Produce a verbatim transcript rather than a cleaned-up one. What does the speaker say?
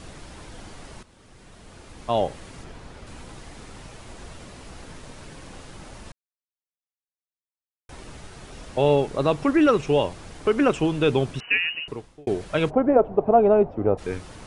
Oh. 어, 아, 난 풀빌라도 좋아. 풀빌라 좋은데 너무 비싸. 그렇고. 아니, 폴비가 좀 더 편하긴 하겠지, 우리한테.